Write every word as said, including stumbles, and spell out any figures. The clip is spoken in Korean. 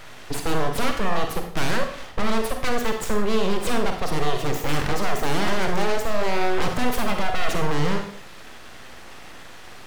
동네 책방, 오늘은 책방 사 층 위 일지연 박사 자리에 계셨어요. 어서 오세요. 안녕하세요. 어떤 책을 보고 오셨나요?